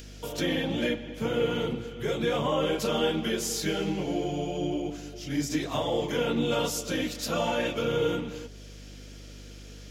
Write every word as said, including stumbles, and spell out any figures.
Auf den Lippen gönn dir heute ein bisschen Ruhe. Schließ die Augen, lass dich treiben.